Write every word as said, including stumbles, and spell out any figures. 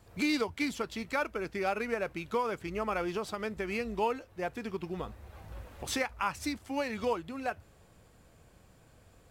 Guido quiso achicar, pero Estigarribia la picó, definió maravillosamente bien, gol de Atlético Tucumán. O sea, así fue el gol, de un lateral.